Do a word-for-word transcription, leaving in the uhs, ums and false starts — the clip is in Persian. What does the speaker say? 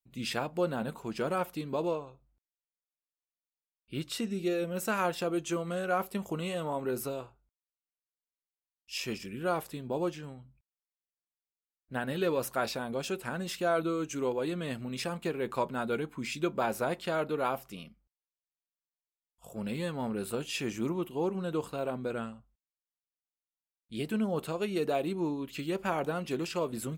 دیشب با ننه کجا رفتین بابا؟ هیچی دیگه، مثل هر شب جمعه رفتیم خونه امام رضا. چجوری رفتین بابا جون؟ ننه لباس قشنگاشو تنش کرد و جورابای مهمونیش هم که رکاب نداره پوشید و بزک کرد و رفتیم. خونه امام رضا چجور بود قربون دخترم برم؟ یه دونه اتاق یه دری بود که یه پردم جلوش آویزون